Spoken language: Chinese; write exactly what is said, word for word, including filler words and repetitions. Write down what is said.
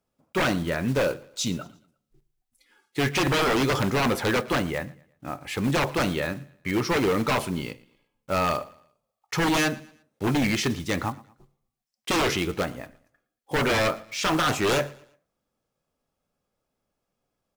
断言的技能。就是这里边有一个很重要的词叫断言啊。什么叫断言？比如说有人告诉你，呃，抽烟不利于身体健康，这就是一个断言。或者上大学